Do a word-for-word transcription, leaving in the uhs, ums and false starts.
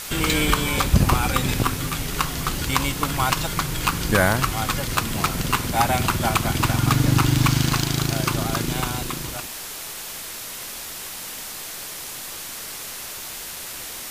Ini kemarin sini tuh macet, ya. Macet semua. Sekarang udah nggak macet. Uh, soalnya liburan.